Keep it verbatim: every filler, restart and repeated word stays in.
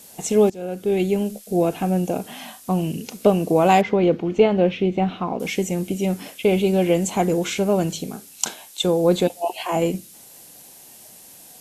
其实我觉得对英国他们的嗯本国来说也不见得是一件好的事情，毕竟这也是一个人才流失的问题嘛。就我觉得还